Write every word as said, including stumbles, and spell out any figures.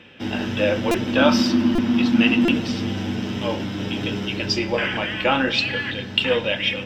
And uh, what it does is many things. Oh, you can you can see one of my gunners got killed actually.